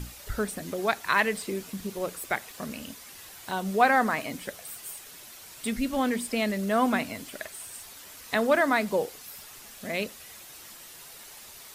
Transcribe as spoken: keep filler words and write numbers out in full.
person, but what attitude can people expect from me? Um, what are my interests? Do people understand and know my interests? And what are my goals, right?